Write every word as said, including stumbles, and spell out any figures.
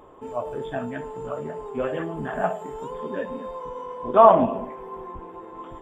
آخرش هم میگن خدایا یادمون نرفته، تو دادی خدا میدونه.